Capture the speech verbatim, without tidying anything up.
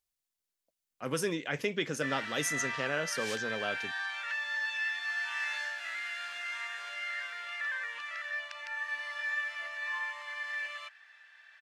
I wasn't, I think because I'm not licensed in Canada, so I wasn't allowed to.